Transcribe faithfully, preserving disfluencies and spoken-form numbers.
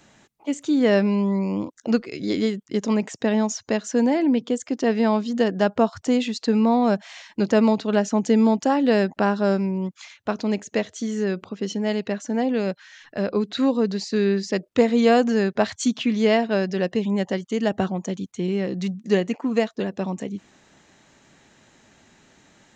Qu'est-ce qui, hem donc il y a il y a ton expérience personnelle, mais qu'est-ce que tu avais envie d'a d'apporter justement, heu, notamment autour de la santé mentale, heu, par, hem, par ton expertise, heu, professionnelle et personnelle, heu heu, autour de ce cette période, heu, particulière, heu, de la périnatalité, de la parentalité, heu, du de la découverte de la parentalité?